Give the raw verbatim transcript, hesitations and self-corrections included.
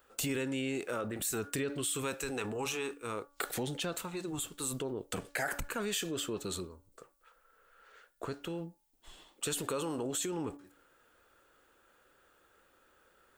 тирани, а, да им се натрият носовете, не може... А, какво означава това вие да гласувате за Доналд Тръмп? Как така вие ще гласувате за Доналд Тръмп? Което, честно казвам, много силно ме...